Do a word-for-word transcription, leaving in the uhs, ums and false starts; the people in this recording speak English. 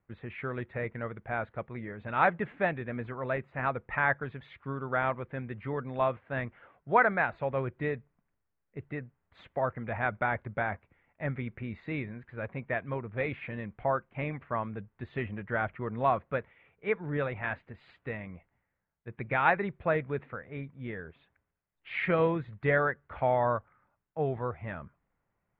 has surely taken over the past couple of years. And I've defended him as it relates to how the Packers have screwed around with him, the Jordan Love thing. What a mess, although it did it did spark him to have back-to-back M V P seasons, because I think that motivation in part came from the decision to draft Jordan Love. But it really has to sting that the guy that he played with for eight years chose Derek Carr over him.